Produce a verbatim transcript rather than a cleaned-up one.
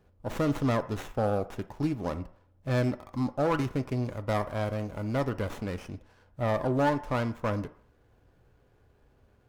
I'll send some out this fall to Cleveland, and I'm already thinking about adding another destination. Uh, a longtime friend